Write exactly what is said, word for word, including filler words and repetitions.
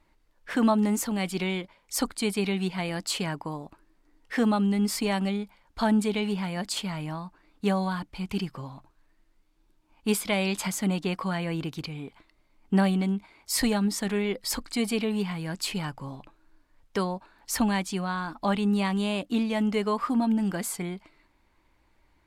흠없는 송아지를 속죄제를 위하여 취하고 흠없는 수양을 번제를 위하여 취하여 여호와 앞에 드리고 이스라엘 자손에게 고하여 이르기를 너희는 수염소를 속죄제를 위하여 취하고 또 송아지와 어린 양의 일 년 되고 흠없는 것을